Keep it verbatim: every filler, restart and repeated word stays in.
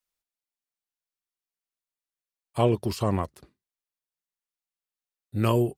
Alkusanat. No